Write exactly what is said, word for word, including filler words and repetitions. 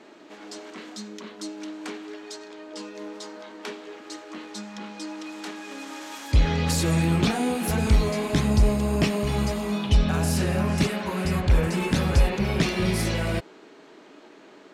Soy un náufrago, hace un tiempo yo perdí en mi isla.